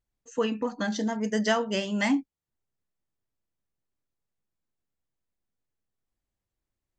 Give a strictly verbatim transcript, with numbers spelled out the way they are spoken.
foi importante na vida de alguém, né?